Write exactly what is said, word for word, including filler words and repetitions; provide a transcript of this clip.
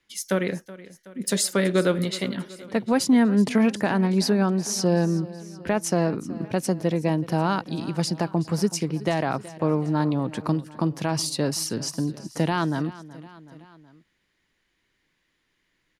historię i coś swojego do wniesienia. Tak właśnie troszeczkę analizując pracę, pracę dyrygenta i, i właśnie taką pozycję lidera w porównaniu czy kon, w kontraście z, z tym tyranem,